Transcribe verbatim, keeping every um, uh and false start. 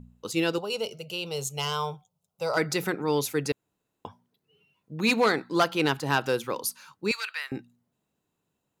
You know, the way that the game is now, there are different rules for different people. We weren't lucky enough to have those rules. We would have been